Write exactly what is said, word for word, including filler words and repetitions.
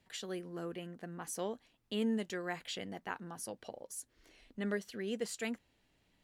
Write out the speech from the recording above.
actually loading the muscle in the direction that that muscle pulls. Number three, the strength